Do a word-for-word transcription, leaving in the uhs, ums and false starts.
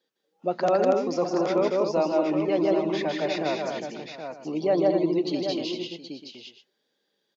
bakaba bifuza kurushaho kuzamura ibijyanye n'ubushakashatsi mu bijyanye n'ibidukikije.